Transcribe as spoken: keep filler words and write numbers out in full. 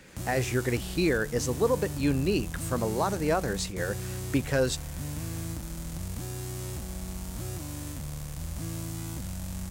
as you're going to hear, is a little bit unique from a lot of the others here, because